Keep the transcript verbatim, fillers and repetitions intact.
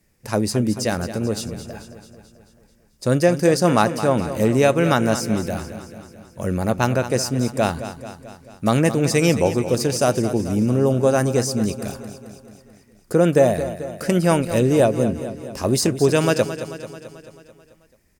다윗을 믿지 않았던 것입니다. 전쟁터에서 맏형 엘리압을 만났습니다. 얼마나 반갑겠습니까? 막내 동생이 먹을 것을 싸들고 위문을 온 것 아니겠습니까? 그런데 큰형 엘리압은 다윗을 보자마자